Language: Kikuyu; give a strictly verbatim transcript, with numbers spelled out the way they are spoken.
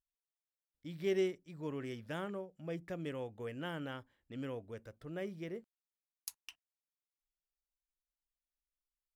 igĩrĩ igũrũ rĩa ithano maita mĩrongo ĩnana nĩ mĩrongo ĩtatũ na igĩrĩ.